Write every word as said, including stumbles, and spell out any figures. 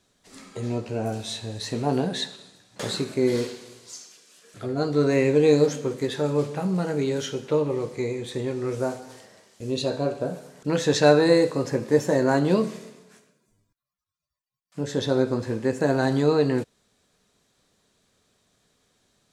en otras semanas. Así que, hablando de Hebreos, porque es algo tan maravilloso todo lo que el Señor nos da en esa carta, no se sabe con certeza el año, no se sabe con certeza el año en el